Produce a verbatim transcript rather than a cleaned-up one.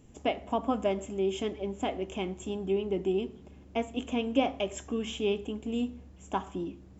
expect proper ventilation inside the canteen during the day as it can get excruciatingly stuffy